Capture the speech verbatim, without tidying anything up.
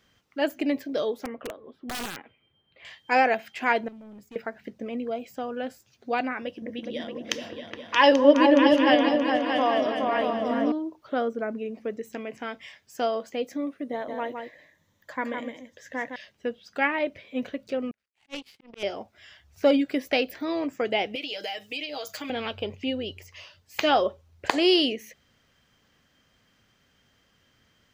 let's get into the old summer clothes. Why not? I gotta try them on to see if I can fit them anyway. So let's. Why not make it a video? I will be doing my new clothes that I'm getting for this summertime. So stay tuned for that. Like, like comment, comment, subscribe, subscribe, and click your notification bell so you can stay tuned for that video. That video is coming in like in a few weeks. So please.